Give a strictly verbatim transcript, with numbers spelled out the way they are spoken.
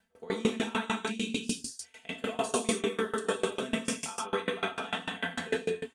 or even I U Ds, and could also be referred to as the clinics operated by Planned Parenthood